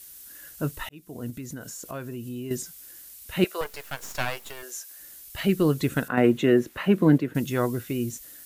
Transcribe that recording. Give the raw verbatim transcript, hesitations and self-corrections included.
of people in business over the years. People at different stages, people of different ages, people in different geographies,